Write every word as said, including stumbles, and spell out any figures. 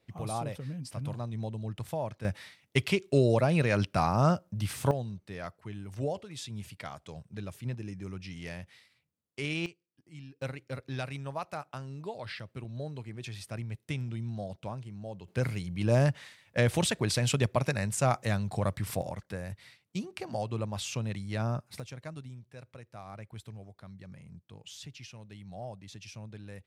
bipolare sta no. tornando in modo molto forte, e che ora in realtà, di fronte a quel vuoto di significato della fine delle ideologie e il, la rinnovata angoscia per un mondo che invece si sta rimettendo in moto anche in modo terribile, eh, forse quel senso di appartenenza è ancora più forte. In che modo la massoneria sta cercando di interpretare questo nuovo cambiamento? Se ci sono dei modi, se ci sono delle